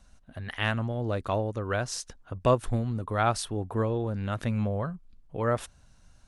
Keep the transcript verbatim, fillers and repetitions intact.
an animal like all the rest, above whom the grass will grow and nothing more? Or a